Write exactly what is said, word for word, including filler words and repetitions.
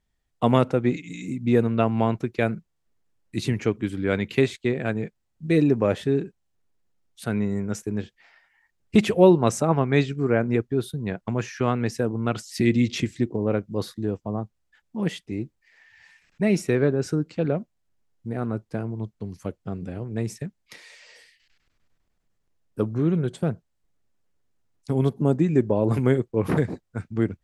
Ama tabii bir yanımdan mantıken içim çok üzülüyor. Hani keşke hani belli başlı, hani nasıl denir, hiç olmasa ama mecburen yapıyorsun ya. Ama şu an mesela bunlar seri çiftlik olarak basılıyor falan. Hoş değil. Neyse, velhasıl kelam. Ne anlatacağımı unuttum ufaktan da ya. Neyse. Ya buyurun lütfen. Unutma değil de bağlamayı yok. Buyurun.